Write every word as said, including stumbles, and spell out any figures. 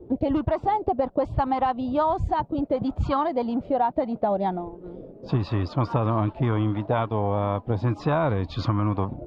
anche lui presente per questa meravigliosa quinta edizione dell'Infiorata di Taurianova. Sì, sì, sono stato anch'io invitato a presenziare, ci sono venuto